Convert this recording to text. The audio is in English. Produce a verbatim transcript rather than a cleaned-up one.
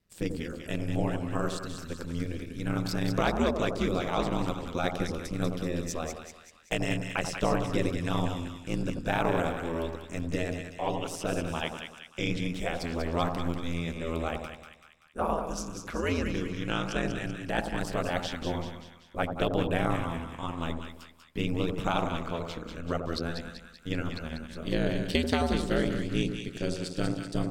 figure and more immersed into the community. You know what I'm saying? But I grew up like you. Like, I was growing up with black kids, Latino kids, like, and then I started getting known in the battle rap world, and then all of a sudden, like, Asian cats was like rocking with me, and they were like, oh, this is a Korean dude, you know what I'm saying? And that's when I started actually going, like, double down on, on like, being really proud of my culture and representing, you know what I'm saying? So, yeah, and K-Town is very unique because it's done, it's done